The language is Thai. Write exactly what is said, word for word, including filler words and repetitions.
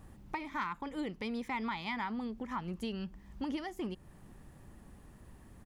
ไปหาคนอื่นไปมีแฟนใหม่อะนะมึงกูถามจริงๆมึงคิดว่าสิ่ง